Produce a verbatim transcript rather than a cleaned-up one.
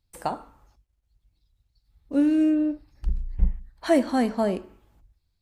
ですか？うーん。はいはいはい。